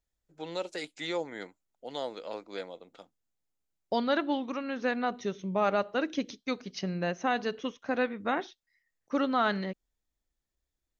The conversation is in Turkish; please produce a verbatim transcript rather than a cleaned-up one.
Bunları da ekliyor muyum? Onu al- algılayamadım tam. Onları bulgurun üzerine atıyorsun. Baharatları, kekik yok içinde. Sadece tuz, karabiber, kuru nane.